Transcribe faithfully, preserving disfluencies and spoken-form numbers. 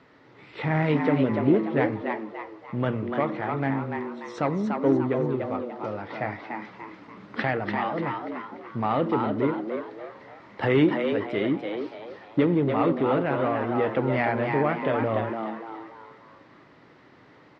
khai cho mình biết rằng mình có khả năng sống tu giống như Phật, gọi là khai. Khai là mở nè, mở cho mình biết. Thị là chỉ, giống như mở cửa ra rồi, giờ trong nhà này có quá trời đồ.